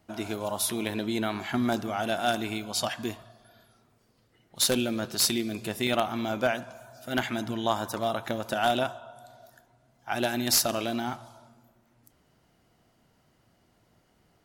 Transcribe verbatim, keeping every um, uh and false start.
عبده ورسوله نبينا محمد وعلى آله وصحبه وسلم تسليما كثيرا. أما بعد، فنحمد الله تبارك وتعالى على أن يسر لنا